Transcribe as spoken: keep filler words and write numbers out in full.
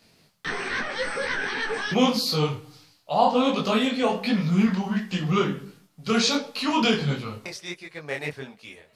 Monster, आप हमें बताइए कि आपकी नई मूवी ट्यूबलाइट दर्शक क्यों देखने जाए? इसलिए क्योंकि मैंने फिल्म की है।